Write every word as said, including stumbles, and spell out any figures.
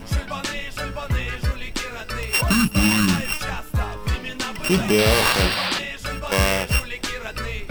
Тебя